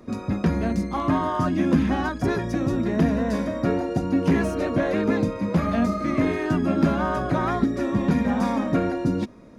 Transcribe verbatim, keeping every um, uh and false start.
That's all you have to do, yeah. Kiss me, baby, and feel the love come through now.